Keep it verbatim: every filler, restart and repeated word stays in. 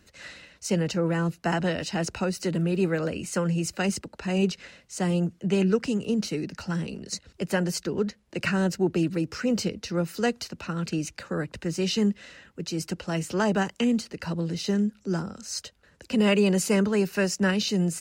Senator Ralph Babet has posted a media release on his Facebook page saying they're looking into the claims. It's understood the cards will be reprinted to reflect the party's correct position, which is to place Labor and the coalition last. The Canadian Assembly of First Nations